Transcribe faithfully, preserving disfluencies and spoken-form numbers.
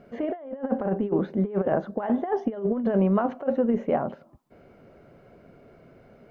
La cera era de perdius, llebres, guatlles i alguns animals perjudicials.